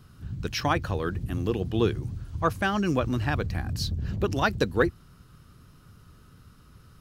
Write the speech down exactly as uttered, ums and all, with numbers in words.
The tricolored and little blue are found in wetland habitats, but like the great